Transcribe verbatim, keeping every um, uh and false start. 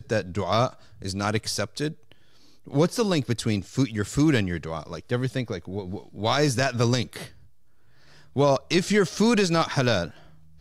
that dua is not accepted? What's the link between food, your food and your dua? Like, do you ever think, like, wh wh why is that the link? Well, if your food is not halal,